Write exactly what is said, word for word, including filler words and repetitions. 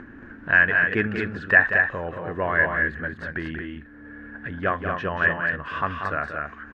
And it begins with the death of Orion, who is meant to be a young giant and a hunter,